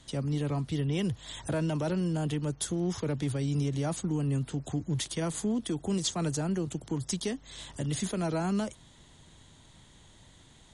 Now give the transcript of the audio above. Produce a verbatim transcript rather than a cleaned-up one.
dia amin'ny raram-pirenena raha nambaran'Andriamatoa Rabevahiny Eliafo lohan'ny antoko Otrikafo teo koa ny tsy fanajana ireo antoko politika ny fifanarahana